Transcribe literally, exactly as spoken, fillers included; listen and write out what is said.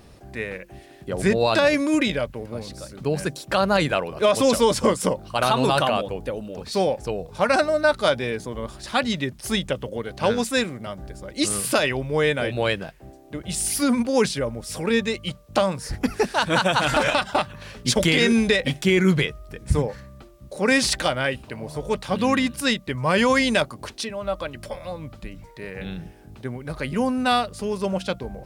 って絶対無理だと思うんですよ、ね、どうせ効かないだろうなって思っちゃう。そうそうそうそう腹の中とって思う。そうそう腹の中でその針でついたところで倒せるなんてさ、うん、一切思えない、うん、思えない。でも一寸法師はもうそれでいったんすよ初見でいけるべって。そうこれしかないってもうそこたどり着いて迷いなく口の中にポーンっていって、うん、でもなんかいろんな想像もしたと思う。